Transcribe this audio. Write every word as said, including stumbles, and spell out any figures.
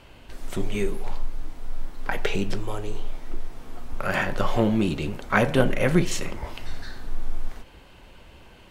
From you. I paid the money. I had the home meeting. I've done everything.